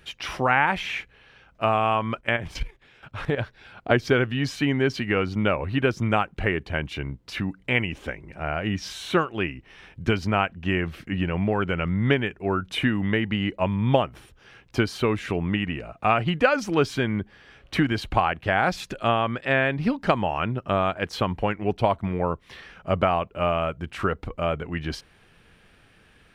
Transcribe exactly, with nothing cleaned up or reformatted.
It's trash. Um, and I, I said, have you seen this? He goes, no, he does not pay attention to anything. Uh, he certainly does not give, you know, more than a minute or two, maybe a month to social media. Uh, he does listen to this podcast, um, and he'll come on uh, at some point. We'll talk more about uh, the trip uh, that we just